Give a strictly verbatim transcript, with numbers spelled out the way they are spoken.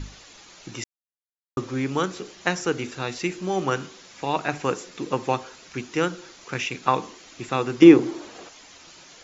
disagreements as a decisive moment for efforts to avoid Britain crashing out without a deal.